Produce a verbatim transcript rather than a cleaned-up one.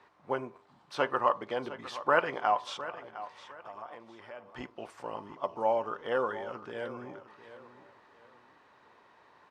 when Sacred Heart began to be spreading outside, uh, and we had people from a broader area, then